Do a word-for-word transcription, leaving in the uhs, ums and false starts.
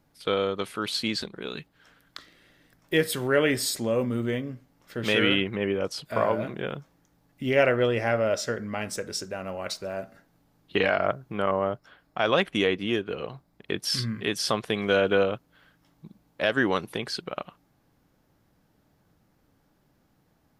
uh, the first season, really. It's really slow moving for sure. Maybe maybe that's a Uh, problem. Yeah. you got to really have a certain mindset to sit down and watch that. Yeah. No, uh, I like the idea though. It's Mhm. it's something that uh everyone thinks about.